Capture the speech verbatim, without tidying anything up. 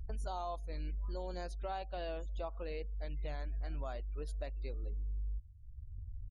Pens are often known as tricolor, chocolate, and tan and white, respectively.